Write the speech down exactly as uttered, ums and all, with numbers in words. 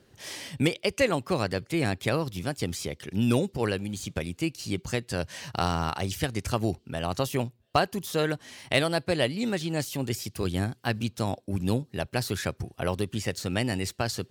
Mais est-elle encore adaptée à un Cahors du vingtième siècle? Non, pour la municipalité qui est prête à, à y faire des travaux. Mais alors attention, pas toute seule. Elle en appelle à l'imagination des citoyens, habitants ou non, la place Chapeau. Alors depuis cette semaine, un espace